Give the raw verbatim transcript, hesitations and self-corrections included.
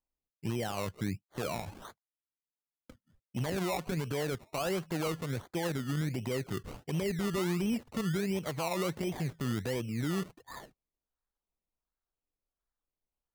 Reality for us. You may have walked in the door that's farthest away from the store that you need to go to. It may be the least convenient of all locations for you, but at least